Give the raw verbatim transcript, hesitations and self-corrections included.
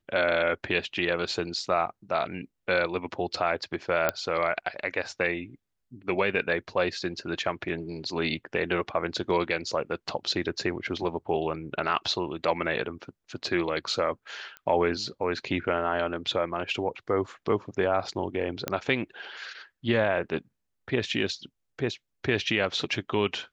uh, P S G ever since that that uh, Liverpool tie, to be fair. So I, I guess they the way that they placed into the Champions League, they ended up having to go against like the top seeded team, which was Liverpool, and, and absolutely dominated them for, for two legs. So always always keeping an eye on him. So I managed to watch both both of the Arsenal games, and I think yeah, that P S G is P S G have such a good